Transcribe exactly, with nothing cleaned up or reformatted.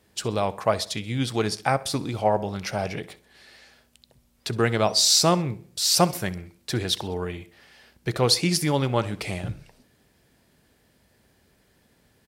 to allow Christ to use what is absolutely horrible and tragic to bring about some something to his glory, because he's the only one who can.